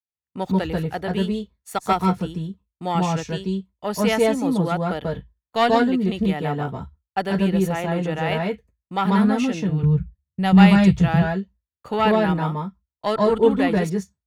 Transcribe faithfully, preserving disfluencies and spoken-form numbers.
مختلف ادبی، ثقافتی، معاشرتی اور سیاسی موضوعات پر کالم لکھنے کے علاوہ ادبی رسائل و جرائد، ماہنامہ شنڈور، نوائے چترال، کھوار نامہ اور اردو ڈائجسٹ